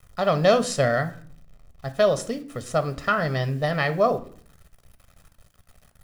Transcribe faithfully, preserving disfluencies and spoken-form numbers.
I don't know, sir. I fell asleep for some time and then I woke.